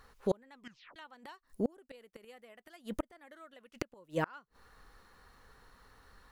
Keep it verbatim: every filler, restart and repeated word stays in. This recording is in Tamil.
உன்ன நம்பி வந்தா ஊரு பேரு தெரியாத இடத்துல இப்படித்தான் நடு ரோட்ல விட்டுட்டு போவியா?